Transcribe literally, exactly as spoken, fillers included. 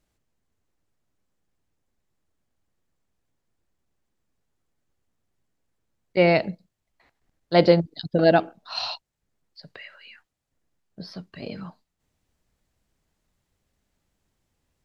E l'hai già iniziato, vero? Oh, lo sapevo io, lo sapevo.